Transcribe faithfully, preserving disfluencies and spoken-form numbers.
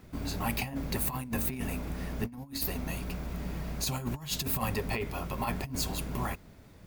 and I can't define the feeling, the noise they make. So I rush to find a paper, but my pencils break.